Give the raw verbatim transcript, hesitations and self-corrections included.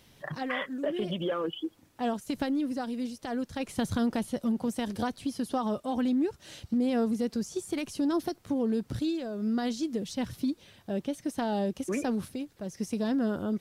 Alors, Loumet, ça fait du bien aussi. Alors Stéphanie, vous arrivez juste à Lautrec, ça sera un, un concert gratuit ce soir euh, hors les murs, mais euh, vous êtes aussi sélectionnée en fait pour le prix euh, Magid Cherfi. Euh, qu'est-ce que ça, qu'est-ce oui. que ça vous fait? Parce que c'est quand même un, un